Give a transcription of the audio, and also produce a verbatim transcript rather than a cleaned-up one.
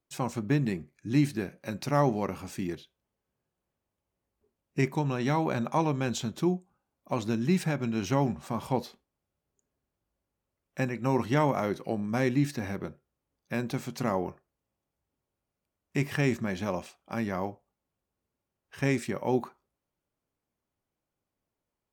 van verbinding, liefde en trouw worden gevierd. Ik kom naar jou en alle mensen toe als de liefhebbende Zoon van God. En ik nodig jou uit om mij lief te hebben en te vertrouwen. Ik geef mijzelf aan jou. Geef je ook